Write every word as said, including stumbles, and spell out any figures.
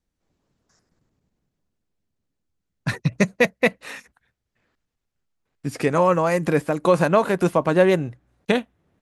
Es que no, no entres, tal cosa. No, que tus papás ya vienen. ¿Qué?